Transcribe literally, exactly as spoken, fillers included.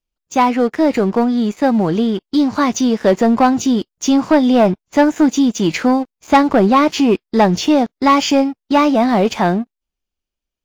加入各种工艺色牡蛎、硬化剂和增光剂，经混炼、增速剂挤出，三滚压制、冷却、拉伸、压延而成。